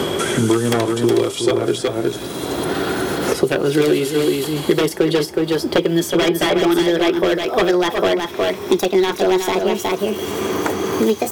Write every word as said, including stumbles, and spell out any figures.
Bring it off to the left side. side. So that was really easy. Really easy. You're basically just just taking this to the right side, going under the right cord, over the left cord, and taking it off to the left side here. Side here. Make this.